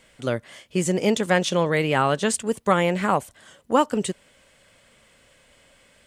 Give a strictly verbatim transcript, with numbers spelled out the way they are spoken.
He's an interventional radiologist with Bryan Health. Welcome to